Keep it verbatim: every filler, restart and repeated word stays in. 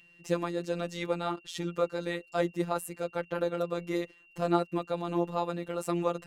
ವೈವಿಧ್ಯಮಯ ಜನಜೀವನ, ಶಿಲ್ಪಕಲೆ, ಐತಿಹಾಸಿಕ ಕಟ್ಟಡಗಳ ಬಗ್ಗೆ ಧನಾತ್ಮಕ ಮನೋಭಾವನೆಗಳ ಸಂವರ್ಧನೆ.